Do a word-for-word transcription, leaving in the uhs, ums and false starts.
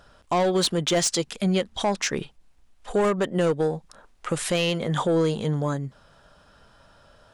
All was majestic and yet paltry, poor but noble, profane and holy in one.